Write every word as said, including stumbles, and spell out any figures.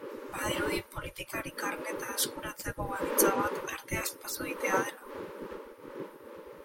Badirudi politikari karneta eskuratzeko baldintza bat arteaz pasu egitea dela.